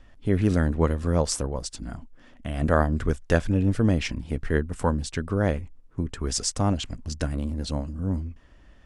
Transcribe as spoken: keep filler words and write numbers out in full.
Here he learned whatever else there was to know, and, armed with definite information, he appeared before Mister Grey, who, to his astonishment, was dining in his own room.